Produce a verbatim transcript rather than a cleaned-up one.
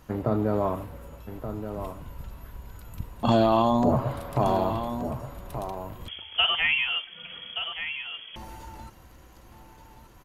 簡單啫嘛，簡單啫嘛。係啊，係啊，係啊。